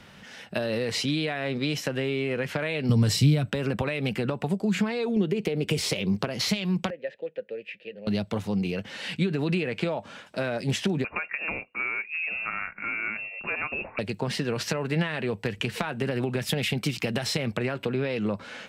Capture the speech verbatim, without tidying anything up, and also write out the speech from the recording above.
eh, sia in vista dei referendum sia per le polemiche dopo Fukushima, è uno dei temi che sempre, sempre gli ascoltatori ci chiedono di approfondire. Io devo dire che ho eh, in studio che considero straordinario perché fa della divulgazione scientifica da sempre di alto livello